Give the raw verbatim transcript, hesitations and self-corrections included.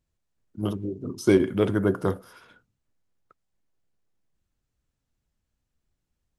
El arquitecto, sí, el arquitecto.